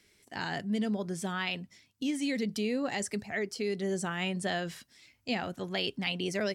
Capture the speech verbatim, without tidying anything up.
uh, minimal design easier to do as compared to the designs of, you know, the late nineties, early